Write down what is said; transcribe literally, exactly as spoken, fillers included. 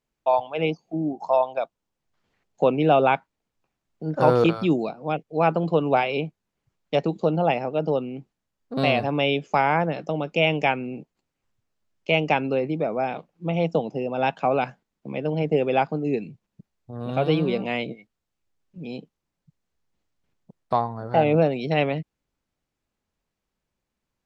ครองไม่ได้คู่ครองกับคนที่เรารักเขาคิดอยู่อะว่าว่าต้องทนไหวจะทุกข์ทนเท่าไหร่เขาก็ทนแต่ทำไมฟ้าเนี่ยต้องมาแกล้งกันแกล้งกันโดยที่แบบว่าไม่ให้ส่งเธอมารักเขาล่ะทำไมต้องให้เธอไปรักคนอื่นเขาจะอยู่ยังไงนี้ต้องเลยใช่ไหมเพื่อนอย่างนี้ใช่ไหม